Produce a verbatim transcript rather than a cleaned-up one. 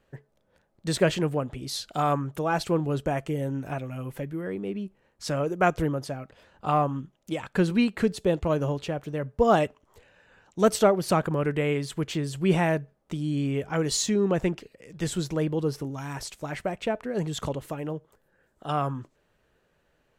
discussion of One Piece. Um, the last one was back in, I don't know, February maybe? So about three months out. Um, yeah, because we could spend probably the whole chapter there, but let's start with Sakamoto Days, which is, we had the, I would assume, I think this was labeled as the last flashback chapter. I think it was called a final. Um,